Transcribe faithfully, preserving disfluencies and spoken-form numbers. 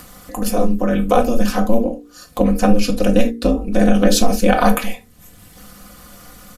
Cruzaron por el vado de Jacobo, comenzando su trayecto de regreso hacia Acre.